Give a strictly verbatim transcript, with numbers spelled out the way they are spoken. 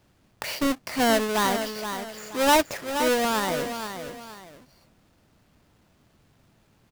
Peter likes red wine.